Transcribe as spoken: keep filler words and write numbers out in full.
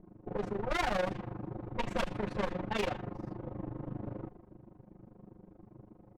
is low except for certain items.